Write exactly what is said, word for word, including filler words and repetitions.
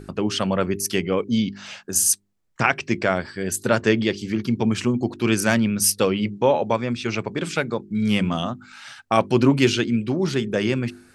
Mateusza Morawieckiego i z taktykach, strategiach i wielkim pomyślunku, który za nim stoi, bo obawiam się, że po pierwsze go nie ma, a po drugie, że im dłużej dajemy